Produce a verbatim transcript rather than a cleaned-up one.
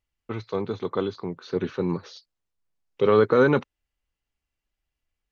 Los restaurantes locales como que se rifan más. Pero de cadena,